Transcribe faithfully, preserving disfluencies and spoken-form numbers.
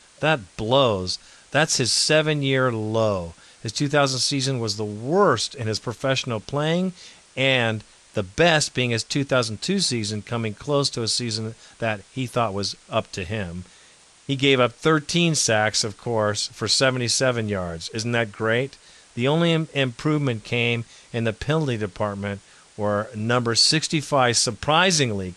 That blows. That's his seven-year low. His two thousand season was the worst in his professional playing, and the best being his two thousand two season, coming close to a season that he thought was up to him. He gave up thirteen sacks, of course, for seventy-seven yards. Isn't that great? The only im- improvement came in the penalty department, where number sixty-five surprisingly